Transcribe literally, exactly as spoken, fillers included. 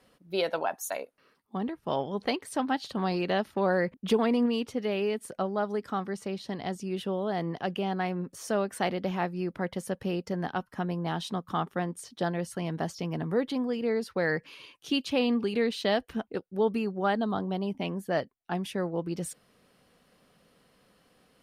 via the website. Wonderful. Well, thanks so much, Tomohiro, for joining me today. It's a lovely conversation as usual. And again, I'm so excited to have you participate in the upcoming national conference, Generously Investing in Emerging Leaders, where keychain leadership will be one among many things that I'm sure we'll be discussing.